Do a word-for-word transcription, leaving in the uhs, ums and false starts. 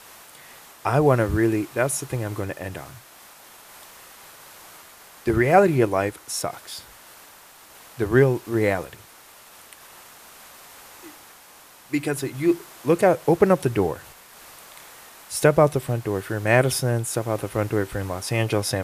I want to really, that's the thing I'm going to end on. The reality of life sucks. The real reality. Because you look out, open up the door. Step out the front door. If you're in Madison, step out the front door. If you're in Los Angeles, San